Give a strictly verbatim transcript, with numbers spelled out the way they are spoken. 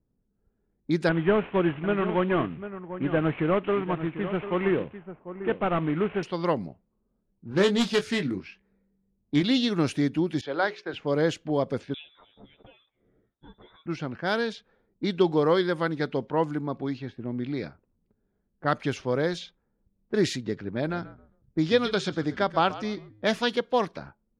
Ήταν γιος χωρισμένων γονιών. Ήταν ο χειρότερος μαθητής στο σχολείο και παραμιλούσε στον δρόμο. Δεν είχε φίλους. Οι λίγοι γνωστοί του, τις ελάχιστες φορές που απευθυνόντουσαν χάρες ή τον κορόιδευαν για το πρόβλημα που είχε στην ομιλία. Κάποιες φορές, τρεις συγκεκριμένα, πηγαίνοντας σε παιδικά πάρτι, έφαγε πόρτα.